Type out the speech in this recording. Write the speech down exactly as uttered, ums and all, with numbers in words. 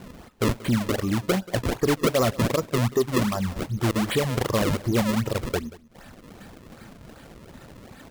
El kimberlita extreta de la terra conté diamant, d'origen relativament recent.